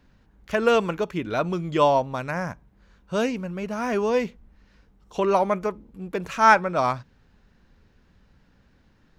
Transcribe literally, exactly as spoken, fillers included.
แค่เริ่มมันก็ผิดแล้วมึงยอมมาหน้าเฮ้ยมันไม่ได้เว้ยคนเรามันจะเป็นทาสมันเหรอ